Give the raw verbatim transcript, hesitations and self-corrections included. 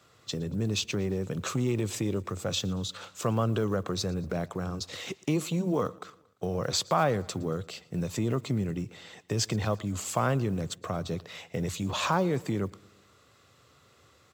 and administrative and creative theater professionals from underrepresented backgrounds. If you work or aspire to work in the theater community, this can help you find your next project. And if you hire theater